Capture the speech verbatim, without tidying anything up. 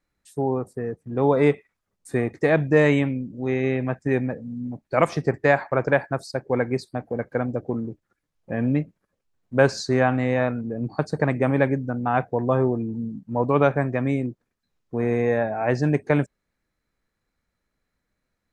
في في في اللي هو ايه، في اكتئاب دايم، وما ت- ما ما بتعرفش ترتاح ولا تريح نفسك ولا جسمك ولا الكلام ده كله. فاهمني؟ بس يعني المحادثة كانت جميلة جدا معاك والله، والموضوع ده كان جميل، وعايزين نتكلم.